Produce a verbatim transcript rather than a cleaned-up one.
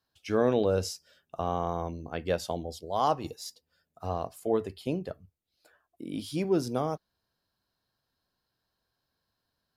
journalists, um, I guess almost lobbyists uh, for the kingdom. He was not